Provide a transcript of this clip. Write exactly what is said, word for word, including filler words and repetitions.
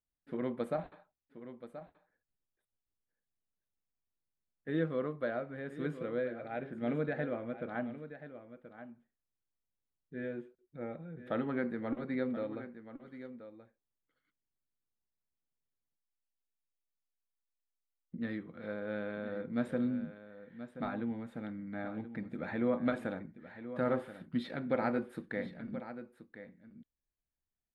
في اوروبا صح؟ في اوروبا صح؟ هي في اوروبا يا عم، هي هي في سويسرا اوروبا يا باين، انا عم عارف هي المعلومه دي سويسرا حلوه باين، انا عامه عارف عندي. المعلومه دي حلوه عامه عندي. هي آه، هي معلومه جد، المعلومه دي جامده معلومه والله. جد، المعلومه دي جامده والله. ايوه آه ايوه مثلا، آه مثلا، معلومه مثلا معلومه ممكن تبقى مثلا حلوه آه، ممكن مثلا. تبقى حلوه تعرف مثلا. مش اكبر عدد مش سكان؟ اكبر عدد سكان.